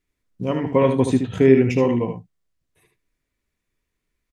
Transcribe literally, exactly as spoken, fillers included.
يا عم خلاص، بسيط، خير ان شاء الله.